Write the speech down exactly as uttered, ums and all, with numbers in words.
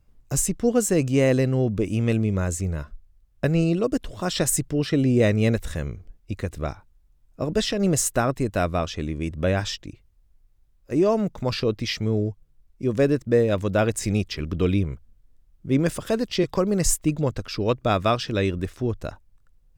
הסיפור הזה הגיע אלינו באימייל ממאזינה. אני לא בטוחה שהסיפור שלי יעניין אתכם, היא כתבה. הרבה שנים הסתרתי את העבר שלי והתביישתי. היום, כמו שעוד תשמעו, היא עובדת בעבודה רצינית של גדולים, והיא מפחדת שכל מיני סטיגמות הקשורות בעבר שלה ירדפו אותה.